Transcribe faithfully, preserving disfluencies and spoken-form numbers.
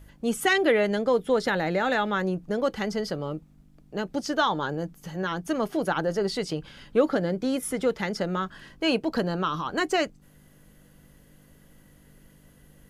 你三个人能够坐下来聊聊吗？你能够谈成什么？那不知道嘛？那那这么复杂的这个事情，有可能第一次就谈成吗？那也不可能嘛，哈。那在